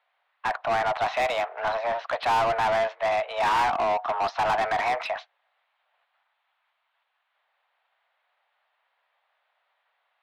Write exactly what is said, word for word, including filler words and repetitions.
Actué en otra serie, no sé si has escuchado alguna vez de E R o como sala de emergencias.